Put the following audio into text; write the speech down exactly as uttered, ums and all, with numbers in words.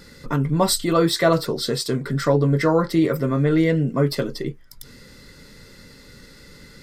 and musculoskeletal system control the majority of the mammalian motility.